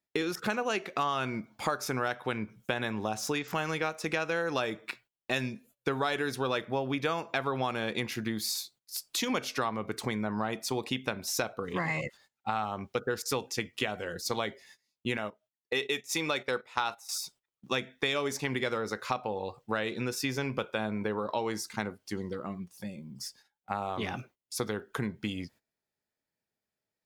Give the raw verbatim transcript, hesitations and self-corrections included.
it was kind of like on Parks and Rec when Ben and Leslie finally got together, like, and the writers were like, well, we don't ever want to introduce too much drama between them, right? So we'll keep them separate. Right. Um, but they're still together. So like, you know, it, it seemed like their paths, like they always came together as a couple, right, in the season, but then they were always kind of doing their own things. Um, yeah. So there couldn't be